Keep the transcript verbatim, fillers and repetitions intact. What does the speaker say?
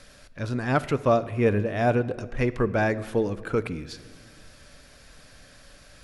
As an afterthought, he had added a paper bag full of cookies.